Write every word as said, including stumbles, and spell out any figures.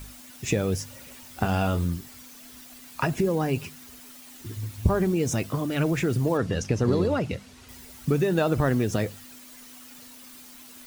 shows. Um, I feel like part of me is like, oh man, I wish there was more of this because I really mm. like it. But then the other part of me is like,